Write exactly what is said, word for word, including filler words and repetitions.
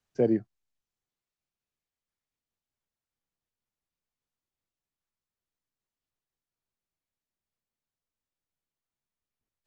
serio.